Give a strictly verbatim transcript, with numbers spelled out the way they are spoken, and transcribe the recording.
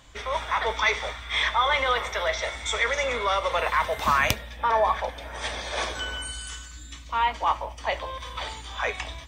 Apple pie. All I know, it's delicious. So everything you love about an apple pie on a waffle. Pie, waffle, pipe. Pipe.